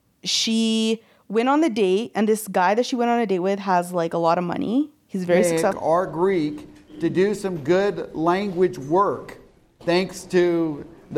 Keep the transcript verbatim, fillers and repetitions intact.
she went on the date, and this guy that she went on a date with has like a lot of money. He's very successful. Or Greek to do some good language work, thanks to